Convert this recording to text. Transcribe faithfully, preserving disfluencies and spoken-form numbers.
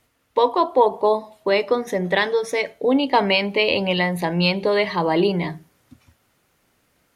Poco a poco fue concentrándose únicamente en el lanzamiento de jabalina.